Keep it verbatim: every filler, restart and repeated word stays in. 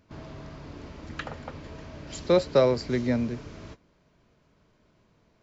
что стало с легендой